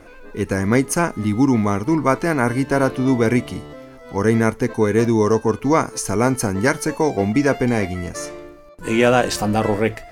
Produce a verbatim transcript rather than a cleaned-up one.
eta emaitza liburu mardul batean argitaratu du berriki, orain arteko eredu orokortua zalantzan jartzeko gonbidapena eginez. Egia da, estandar horrek